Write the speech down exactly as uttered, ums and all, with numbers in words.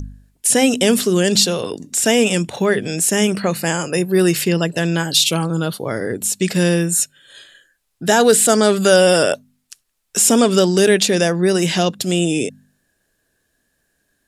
saying influential, saying important, saying profound, they really feel like they're not strong enough words, because that was some of the some of the literature that really helped me